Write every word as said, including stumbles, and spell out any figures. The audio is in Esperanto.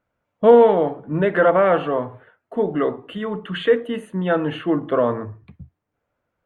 Ho, negravaĵo, kuglo, kiu tuŝetis mian ŝultron.